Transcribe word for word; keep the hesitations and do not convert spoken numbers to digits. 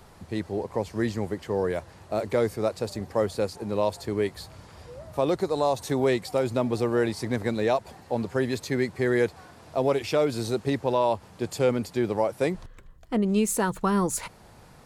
people across regional Victoria uh, go through that testing process in the last two weeks. If I look at the last two weeks, those numbers are really significantly up on the previous two-week period. And what it shows is that people are determined to do the right thing. And in New South Wales,